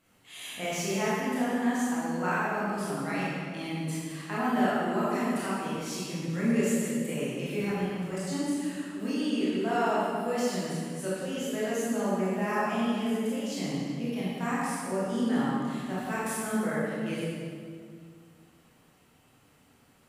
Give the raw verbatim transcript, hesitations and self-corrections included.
And she has been telling us a lot about Busan, right? And I wonder what kind of topic she can bring us today. If you have any questions, we love questions, so please let us know without any hesitation. You can fax or email. The fax number is